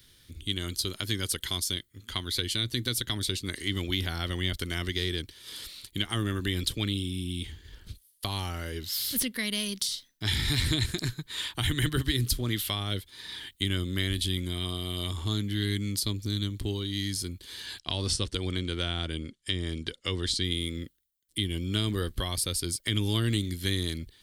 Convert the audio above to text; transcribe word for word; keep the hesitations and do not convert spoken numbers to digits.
you know, and so I think that's a constant conversation. I think that's a conversation that even we have and we have to navigate. And, you know, I remember being twenty-five. It's a great age. I remember being twenty-five, you know, managing a uh, hundred and something employees and all the stuff that went into that, and, and overseeing, you know, number of processes, and learning then